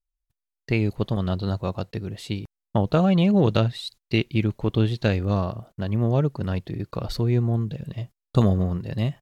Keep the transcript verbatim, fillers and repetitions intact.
っていうこともなんとなく分かってくるし、まあ、お互いにエゴを出していること自体は何も悪くないというか、そういうもんだよね。とも思うんだよね。